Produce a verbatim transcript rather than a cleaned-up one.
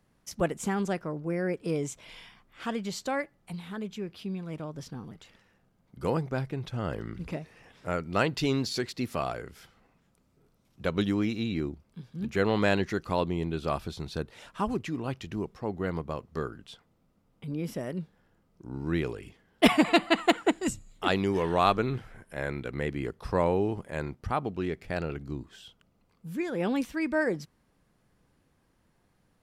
what it sounds like or where it is. How did you start, and how did you accumulate all this knowledge? Going back in time. Okay. Uh, nineteen sixty-five, W E E U, mm-hmm. the general manager called me into his office and said, how would you like to do a program about birds? And you said? Really? I knew a robin and maybe a crow and probably a Canada goose. Really? Only three birds?